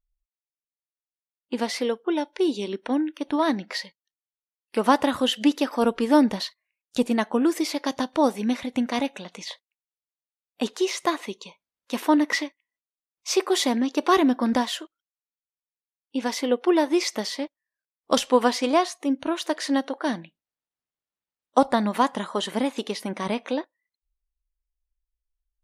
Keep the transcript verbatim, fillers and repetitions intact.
Η Βασιλοπούλα πήγε λοιπόν και του άνοιξε. Και ο βάτραχος μπήκε χοροπηδώντας και την ακολούθησε κατά πόδι μέχρι την καρέκλα της. Εκεί στάθηκε και φώναξε «Σήκωσέ με και πάρε με κοντά σου». Η Βασιλοπούλα δίστασε, ώσπου ο βασιλιάς την πρόσταξε να το κάνει. Όταν ο βάτραχος βρέθηκε στην καρέκλα,